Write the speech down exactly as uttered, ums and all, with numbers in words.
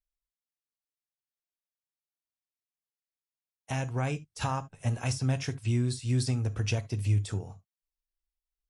Add right, top, and isometric views using the Projected View tool.